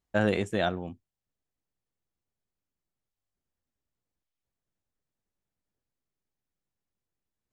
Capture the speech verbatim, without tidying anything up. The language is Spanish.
de ese álbum.